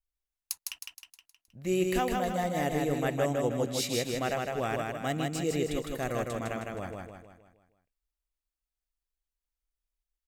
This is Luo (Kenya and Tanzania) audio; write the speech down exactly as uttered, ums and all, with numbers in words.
Dhi ka una nyanya ariyo madongo mochiek marakwar manitiere tok karot marakwar.